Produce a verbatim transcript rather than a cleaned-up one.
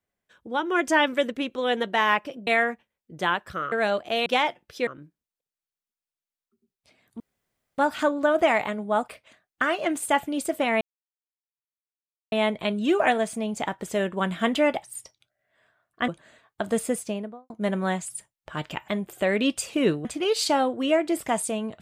One more time for the people in the back, Air dot com. Get Pure. Well, hello there and welcome. I am Stephanie Seferian, and you are listening to episode one hundred of the Sustainable Minimalist Podcast and thirty-two. On today's show, we are discussing